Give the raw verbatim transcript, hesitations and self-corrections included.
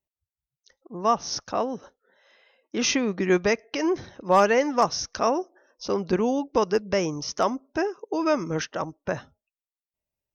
Vasskall. I Sjugrudbekken var det en vasskall som drog både beinstampe og vømmerstampe.